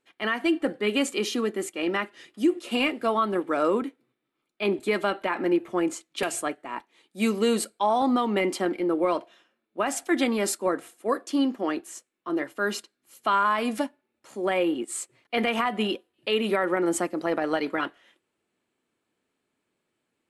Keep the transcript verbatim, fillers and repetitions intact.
And I think the biggest issue with this game, Mac, you can't go on the road and give up that many points just like that. You lose all momentum in the world. West Virginia scored fourteen points on their first five plays, and they had the eighty-yard run on the second play by Letty Brown.